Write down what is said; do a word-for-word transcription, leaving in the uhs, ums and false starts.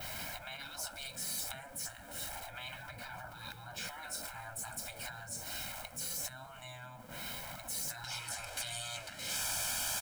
It may also be expensive. It may not be covered by all insurance plans. That's because it's still new. It's still using gained